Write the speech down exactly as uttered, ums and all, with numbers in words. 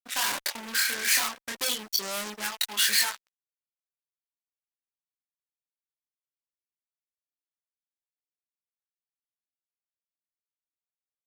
法同时上，和电影节也要同时上。